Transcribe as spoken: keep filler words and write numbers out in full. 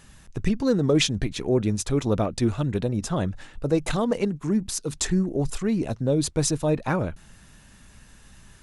The people in the motion picture audience total about two hundred any time, but they come in groups of two or three at no specified hour.